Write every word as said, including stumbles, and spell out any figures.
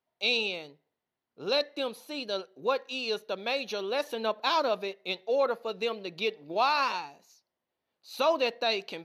and let them see the what is the major lesson up out of it in order for them to get wise so that they can